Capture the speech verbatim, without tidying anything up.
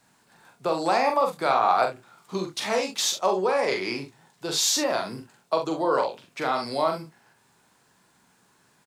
the Lamb of God who takes away the sin of the world. John one,